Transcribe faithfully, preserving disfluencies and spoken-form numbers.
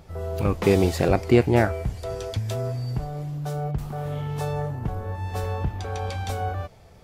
Ok, mình sẽ lắp tiếp nha.